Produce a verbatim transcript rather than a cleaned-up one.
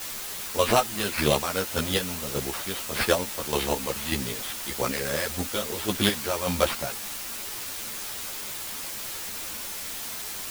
Les àvies i la mare tenien una devoció especial per les albergínies i quan era època les utilitzaven bastant.